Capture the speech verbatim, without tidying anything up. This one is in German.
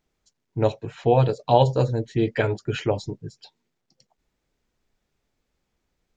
noch bevor das Auslassventil ganz geschlossen ist.